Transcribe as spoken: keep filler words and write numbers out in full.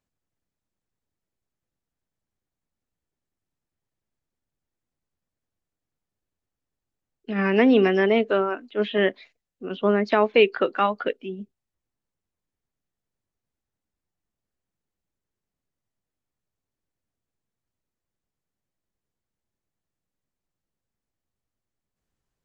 啊，那你们的那个就是怎么说呢？消费可高可低。